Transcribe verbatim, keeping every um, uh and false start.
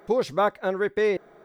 Push back and repeat.